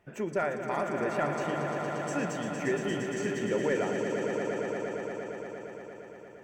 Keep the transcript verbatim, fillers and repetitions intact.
住在马祖的乡亲，自己决定自己的未来。